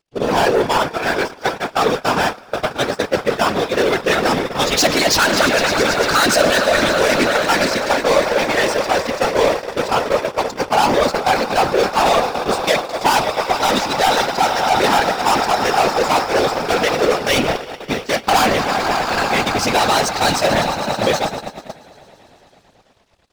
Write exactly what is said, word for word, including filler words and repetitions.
Khan sir है।